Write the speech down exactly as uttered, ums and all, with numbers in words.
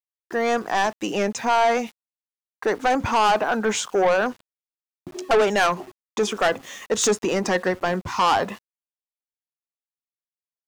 Instagram at the anti-grapevine-pod underscore. Oh, wait, no. Disregard. It's just the anti-grapevine-pod.